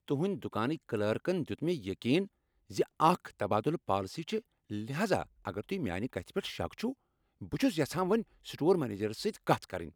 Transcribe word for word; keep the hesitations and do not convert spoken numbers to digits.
تہنٛدِ دکانٕکۍ کلرکن دیت مےٚ یقین ز اکھ تبادلہٕ پالیسی چھےٚ، لہذا اگر تۄہہ میانہ کتھِ پیٹھ شک چھُ، بہٕ چھس یژھان وۄنۍ سٹور منیجرس سۭتۍ کتھ کرٕنۍ۔